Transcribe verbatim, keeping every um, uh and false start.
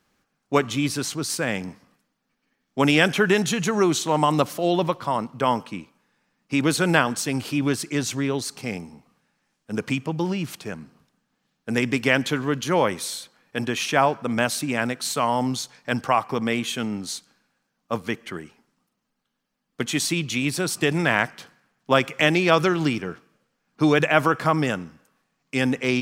what Jesus was saying. When he entered into Jerusalem on the foal of a donkey, he was announcing he was Israel's king. And the people believed him. And they began to rejoice and to shout the messianic psalms and proclamations of victory. But you see, Jesus didn't act like any other leader who had ever come in in a